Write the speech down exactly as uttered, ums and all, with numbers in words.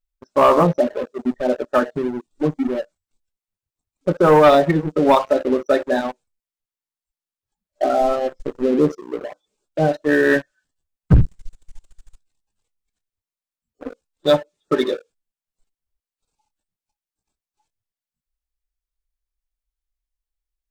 as far runs like this would be kind of a cartoon looking at. But so uh, here's what the walk cycle looks like now. Uh, so the way this is a little faster. No, it's pretty good.